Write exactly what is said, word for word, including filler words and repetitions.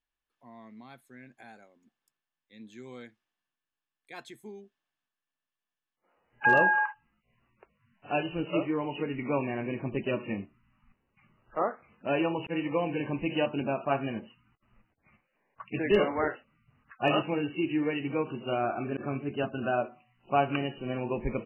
on my friend Adam. Enjoy. Got you, fool. Hello? I just want to see if you're almost ready to go, man. I'm going to come pick you up soon. Huh? Uh, you're almost ready to go. I'm going to come pick you up in about five minutes. It's Bill. I just wanted to see if you were ready to go, because uh, I'm going to come pick you up in about five minutes, and then we'll go pick up